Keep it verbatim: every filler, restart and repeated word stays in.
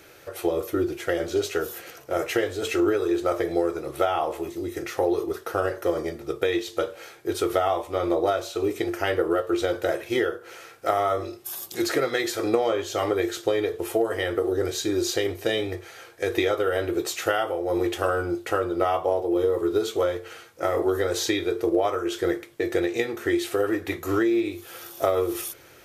flow through the transistor. Uh, transistor really is nothing more than a valve. We, we control it with current going into the base, but it's a valve nonetheless, so we can kind of represent that here. Um, it's going to make some noise, so I'm going to explain it beforehand, but we're going to see the same thing at the other end of its travel. When we turn turn the knob all the way over this way, uh, we're going to see that the water is going to going to increase for every degree of